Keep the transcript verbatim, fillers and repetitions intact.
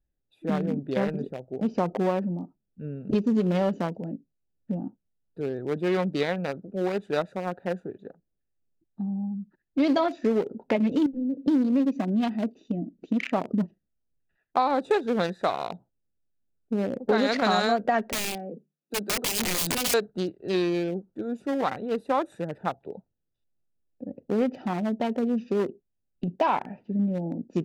需要用别人的小锅。小锅是吗？嗯，你自己没有小锅是吗？对，我就用别人的，不过我只要烧它开水这样。哦，因为当时我感觉印尼印尼那个小面还挺挺少的。啊，确实很少。对，我感觉可能大概就德国吃的底呃，就是说晚夜宵吃还差不多。对，我就尝了大概就只有一袋儿，就是那种几